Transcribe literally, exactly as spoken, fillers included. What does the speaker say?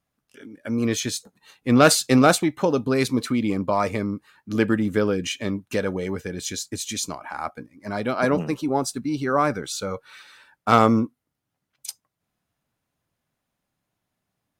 I mean, it's just unless unless we pull a Blaise Matuidi and buy him Liberty Village and get away with it, it's just it's just not happening. And I don't I don't mm-hmm. think he wants to be here either. So, um,